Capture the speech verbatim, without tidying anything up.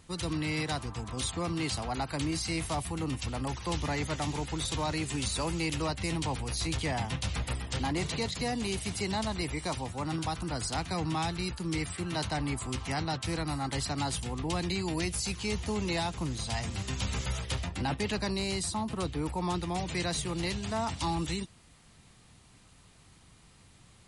Fody amin'ny Radio Don Bosco amin'izao alakamisy fahafolo ny volana oktobra efatra amby roapolo sy roa arivo izao ny lohatenim-baovaontsika. Nanetriketrika ny fitsenana leveka vaovaona ny Mbatondrazaka omaly tomefy olona tany Vodiala toerana nandraisana azy voalohany hoe tsiketo ny akon'izay. Napetraka ny Centre de Commandement Opérationnel Henri